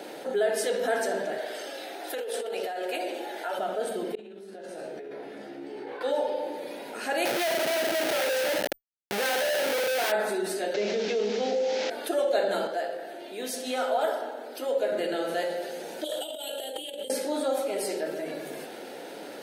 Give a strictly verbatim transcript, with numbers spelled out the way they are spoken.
Blood से भर जाता है, फिर उसको निकाल के आप वापस धो के यूज कर सकते हो। तो हर एक के अपने अपने कार्ड यूज करते हैं क्योंकि उनको थ्रो करना होता है, यूज किया और थ्रो कर देना होता है। तो अब बात आती है डिस्पोज ऑफ कैसे करते हैं।